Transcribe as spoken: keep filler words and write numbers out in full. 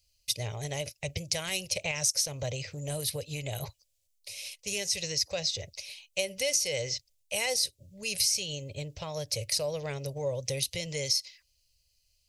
now, and I've, I've been dying to ask somebody who knows what you know the answer to this question. And this is, as we've seen in politics all around the world, there's been this